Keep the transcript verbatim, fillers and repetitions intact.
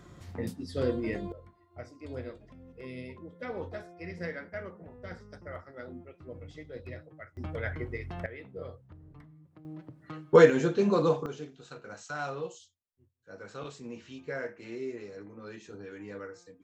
el piso de viento. Así que bueno, eh, Gustavo, ¿estás, ¿querés adelantarnos cómo estás? ¿Estás trabajando en algún próximo proyecto que quieras compartir con la gente que te está viendo? Bueno, yo tengo dos proyectos atrasados. Atrasado significa que alguno de ellos debería haberse